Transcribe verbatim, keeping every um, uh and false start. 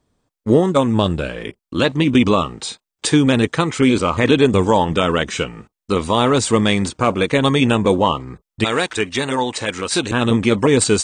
Warned on Monday, let me be blunt. Too many countries are headed in the wrong direction. The virus remains public enemy number one, Director General Tedros Adhanom Ghebreyesus